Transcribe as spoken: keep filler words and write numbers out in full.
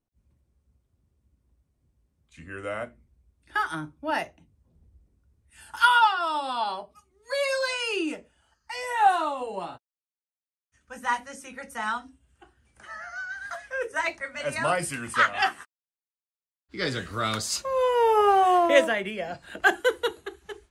Did you hear that? Uh-uh. What? Oh! Really? Ew! Was that the secret sound? Was that your video? That's my secret sound. You guys are gross. His idea.